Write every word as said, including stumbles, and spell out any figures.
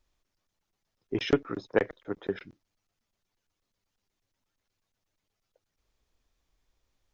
He should respect tradition.